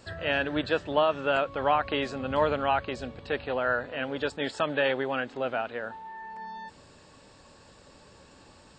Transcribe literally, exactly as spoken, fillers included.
And we just love the, the Rockies and the Northern Rockies in particular, and we just knew someday we wanted to live out here.